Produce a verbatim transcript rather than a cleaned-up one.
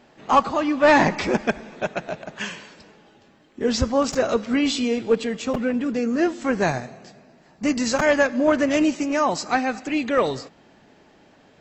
I'll call you back. You're supposed to appreciate what your children do. They live for that. They desire that more than anything else. I have three girls.